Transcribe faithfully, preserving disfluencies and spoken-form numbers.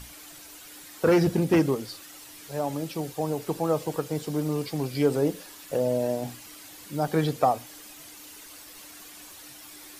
três reais e trinta e dois centavos. Realmente o, pão, o que o Pão de Açúcar tem subido nos últimos dias aí é inacreditável.